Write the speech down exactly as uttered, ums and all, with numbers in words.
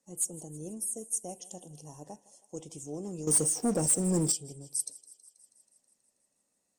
Als Unternehmenssitz, Werkstatt und Lager wurde die Wohnung Josef Hubers in München genutzt.